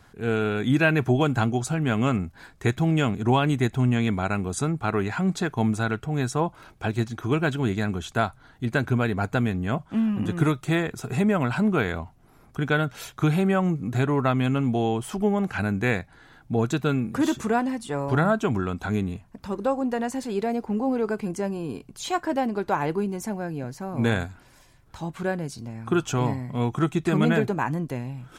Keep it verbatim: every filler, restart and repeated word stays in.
어, 이란의 보건당국 설명은 대통령, 로하니 대통령이 말한 것은 바로 이 항체 검사를 통해서 밝혀진 그걸 가지고 얘기한 것이다. 일단 그 말이 맞다면요. 음, 이제 그렇게 해명을 한 거예요. 그러니까는 그 해명대로라면은 뭐 수긍은 가는데 뭐 어쨌든 그래도 불안하죠. 불안하죠, 물론 당연히. 더더군다나 사실 이란의 공공의료가 굉장히 취약하다는 걸 또 알고 있는 상황이어서 네. 더 불안해지네요. 그렇죠. 네. 어, 그렇기 때문에 국민들도 많은데